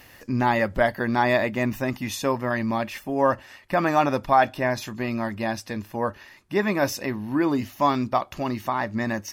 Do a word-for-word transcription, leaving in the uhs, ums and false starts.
Naya Becker. Naya, again, thank you so very much for coming onto the podcast, for being our guest, and for giving us a really fun about twenty-five minutes